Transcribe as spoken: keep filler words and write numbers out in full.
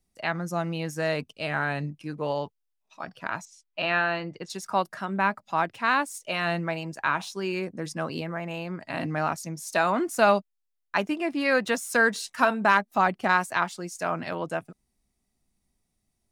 Amazon Music and Google Podcasts. And it's just called Comeback Podcast. And my name's Ashley. There's no E in my name. And my last name's Stone. So I think if you just search Comeback Podcast, Ashley Stone, it will definitely